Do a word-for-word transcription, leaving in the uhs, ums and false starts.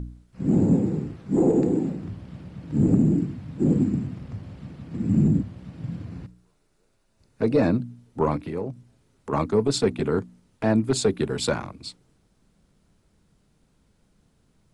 Again, bronchial, bronchovesicular, and vesicular sounds.